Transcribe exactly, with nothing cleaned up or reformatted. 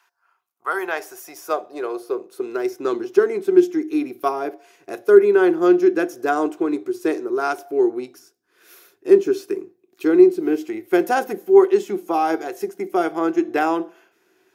Very nice to see some, you know, some, some nice numbers. Journey into Mystery eighty-five at thirty-nine hundred. That's down twenty percent in the last four weeks. Interesting. Journey into Mystery. Fantastic Four issue five at sixty-five hundred, down